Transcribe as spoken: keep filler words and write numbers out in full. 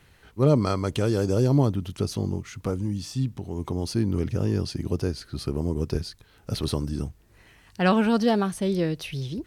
Voilà, ma, ma carrière est derrière moi, de toute façon. Donc, je ne suis pas venu ici pour commencer une nouvelle carrière. C'est grotesque, ce serait vraiment grotesque, à soixante-dix ans. Alors aujourd'hui, à Marseille, tu y vis.